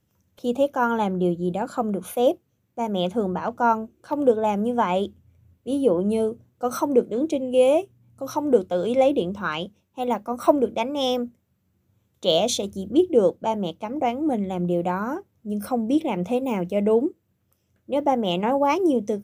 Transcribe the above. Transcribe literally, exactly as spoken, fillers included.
Khi thấy con làm điều gì đó không được phép, ba mẹ thường bảo con không được làm như vậy. Ví dụ như con không được đứng trên ghế, con không được tự ý lấy điện thoại, hay là con không được đánh em. Trẻ sẽ chỉ biết được ba mẹ cấm đoán mình làm điều đó, nhưng không biết làm thế nào cho đúng. Nếu ba mẹ nói quá nhiều từ